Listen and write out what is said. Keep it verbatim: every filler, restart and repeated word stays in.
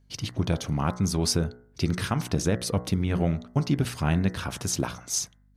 richtig guter Tomatensauce, den Krampf der Selbstoptimierung und die befreiende Kraft des Lachens.